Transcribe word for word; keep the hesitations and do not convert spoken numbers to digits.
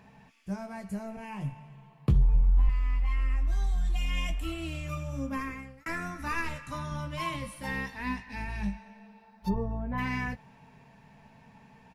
Toma, toma. Para, moleque, o bailão vai começar.